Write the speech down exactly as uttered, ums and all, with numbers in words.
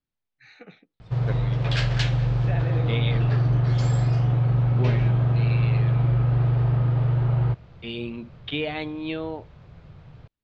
Perfecto. Dale de una. Eh, bueno, eh, ¿en qué año